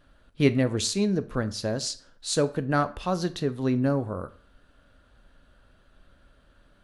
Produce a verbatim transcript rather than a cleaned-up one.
He had never seen the princess, so could not positively know her.